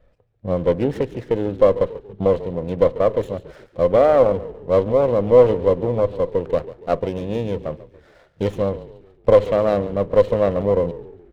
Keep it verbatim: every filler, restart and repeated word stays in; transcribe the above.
Он добился каких-то результатов, может ему недостаточно, тогда он, возможно, может задуматься только о применении там, если он профессионально, на профессиональном уровне